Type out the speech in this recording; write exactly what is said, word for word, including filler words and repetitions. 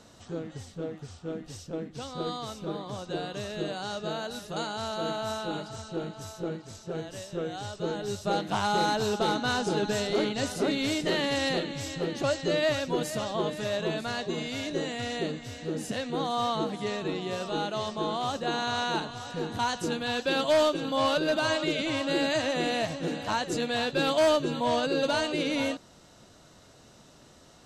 در اول فقط قلبم از بین سینه شده مسافر مدینه، سه ماه گریه برا مادر، ختم به ام البنینه، ختم به ام البنین.